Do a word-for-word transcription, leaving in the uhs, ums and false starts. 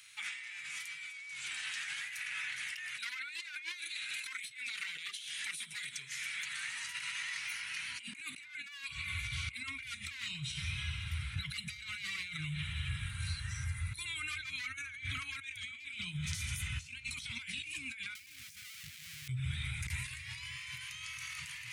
La volvería a ver corrigiendo errores, por supuesto. Y creo que hablo en nombre de todos los que integraron el gobierno. ¿Cómo no lo volver a, no volver a vivirlo? Si no hay cosas más lindas en la vida.